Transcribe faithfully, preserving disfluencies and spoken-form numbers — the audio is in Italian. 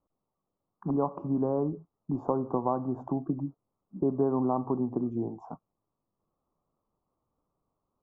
Gli occhi di lei, di solito vaghi e stupidi, ebbero un lampo di intelligenza.